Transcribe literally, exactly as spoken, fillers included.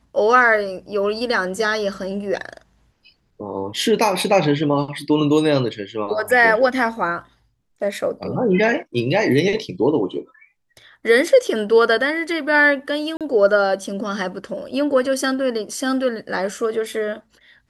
偶尔有一两家也很远。哦，是大是大城市吗？是多伦多那样的城市吗？还是我在渥太华，在首啊？都，那应该应该人也挺多的，我觉得。人是挺多的，但是这边儿跟英国的情况还不同。英国就相对的相对来说就是